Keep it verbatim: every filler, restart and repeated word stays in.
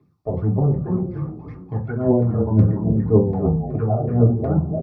por supuesto, esperaba un reconocimiento de la realidad